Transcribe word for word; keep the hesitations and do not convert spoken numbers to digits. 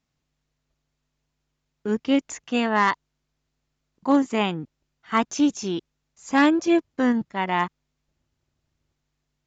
受付はごぜんはちじさんじゅっぷんから